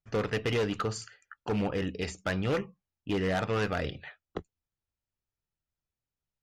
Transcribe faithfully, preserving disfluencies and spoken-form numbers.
Autor de periódicos como El Español y El Heraldo de Baena.